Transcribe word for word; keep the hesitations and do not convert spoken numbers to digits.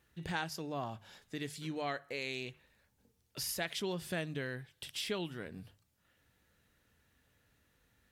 pass a law that if you are a sexual offender to children,